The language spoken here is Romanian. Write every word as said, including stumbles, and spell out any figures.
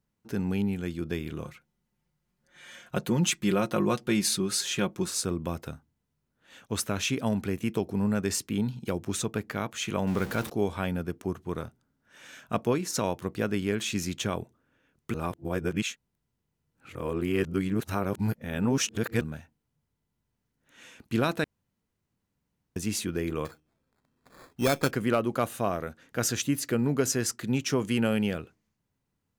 în mâinile iudeilor. Atunci Pilat a luat pe Iisus și a pus să-l bată. Ostașii au împletit o cunună de spini, i-au pus-o pe cap și l-au îmbrăcat cu o haină de purpură. Apoi s-au apropiat de el și ziceau: "Pla oaidădiș, rolie duilutară menuș de kelme." Pilat a zis iudeilor: "Iată că vi-l aduc afară, ca să știți că nu găsesc nicio vină în el."